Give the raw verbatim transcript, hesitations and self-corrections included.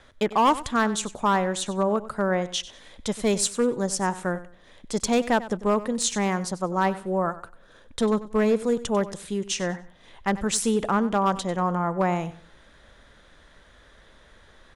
It oftentimes requires heroic courage to face fruitless effort, to take up the broken strands of a life work, to look bravely toward the future, and proceed undaunted on our way.